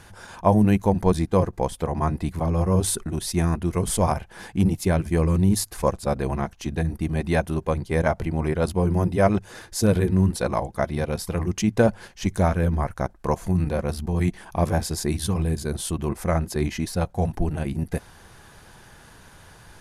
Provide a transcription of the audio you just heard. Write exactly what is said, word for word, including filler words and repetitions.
a unui compozitor post-romantic valoros, Lucien Durossoir, inițial violonist, forțat de un accident imediat după încheierea primului război mondial să renunțe la o carieră strălucită și care, marcat profund de război, avea să se izoleze în sudul Franței și să compună intern.